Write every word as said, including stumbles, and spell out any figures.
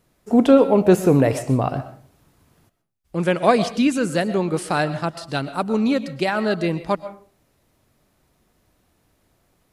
Gute und bis zum nächsten Mal. Und wenn euch diese Sendung gefallen hat, dann abonniert gerne den Podcast.